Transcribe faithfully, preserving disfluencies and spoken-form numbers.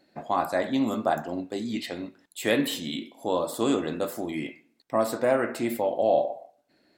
话在英文版中被译成全体或所有人的富裕 Prosperity for all。